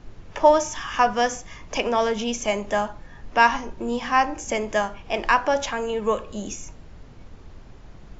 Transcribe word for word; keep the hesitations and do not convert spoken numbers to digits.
Post-Harvest Technology Centre, Bayanihan Centre and Upper Changi Road East.